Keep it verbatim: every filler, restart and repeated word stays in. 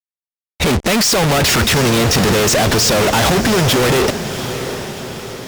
Hey, thanks so much for tuning in to today's episode. I hope you enjoyed it.